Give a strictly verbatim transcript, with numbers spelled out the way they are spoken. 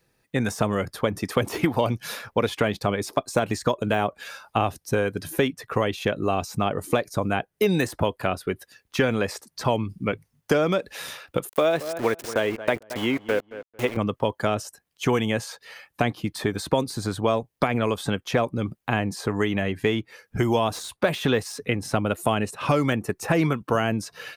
in the summer of twenty twenty-one. What a strange time it is. Sadly, Scotland out after the defeat to Croatia last night. Reflect on that in this podcast with journalist Tom McDermott. But first, I wanted to say thank you for hitting on the podcast, joining us. Thank you to the sponsors as well, Bang and Olufsen of Cheltenham and Serene A V, who are specialists in some of the finest home entertainment brands.